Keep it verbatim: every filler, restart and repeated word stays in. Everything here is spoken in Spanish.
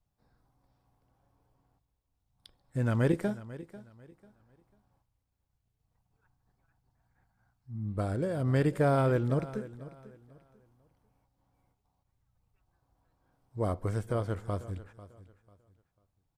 ¿En América? Vale, América del Norte. Buah, pues este va a ser fácil.